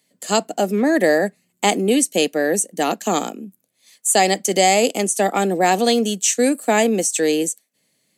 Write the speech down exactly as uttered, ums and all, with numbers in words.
cup of murder at newspapers dot com. Sign up today and start unraveling the true crime mysteries